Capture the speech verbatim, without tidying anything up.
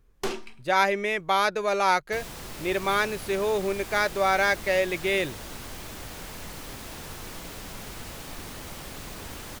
जाहिमे बादवलाक निर्माण सेहो हुनका द्वारा कयल गेल।